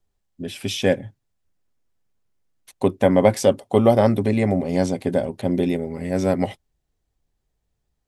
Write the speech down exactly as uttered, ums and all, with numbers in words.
مش في الشارع. كنت اما بكسب كل واحد عنده بلية مميزة كده او كام بلية مميزة.